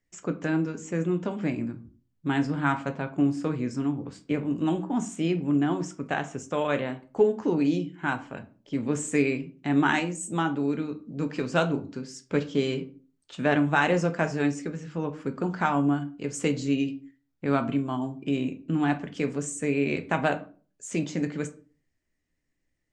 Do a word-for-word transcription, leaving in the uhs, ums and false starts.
Escutando, vocês não estão vendo, mas o Rafa tá com um sorriso no rosto. Eu não consigo não escutar essa história, concluir, Rafa, que você é mais maduro do que os adultos, porque tiveram várias ocasiões que você falou que foi com calma, eu cedi, eu abri mão, e não é porque você estava sentindo que você